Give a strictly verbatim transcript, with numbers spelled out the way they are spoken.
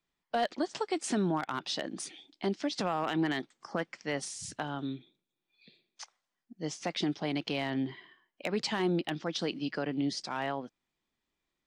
But let's look at some more options. And first of all, I'm going to click this, um, this section plane again. Every time, unfortunately, you go to New Style,